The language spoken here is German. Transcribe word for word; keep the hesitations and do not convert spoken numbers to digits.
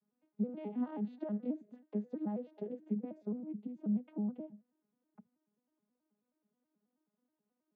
Je näher ein Stern ist, desto leichter ist die Messung mit dieser Methode.